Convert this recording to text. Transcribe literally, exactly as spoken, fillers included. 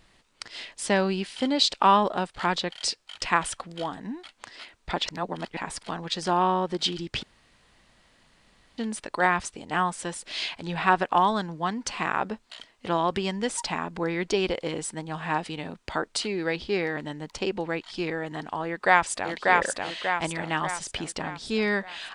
So you finished all of project task one. Project no, we're at task one, which is all the G D P, the graphs, the analysis, and you have it all in one tab. It'll all be in this tab where your data is, and then you'll have, you know, part two right here, and then the table right here, and then all your graphs down your graphs down, and your analysis piece down here.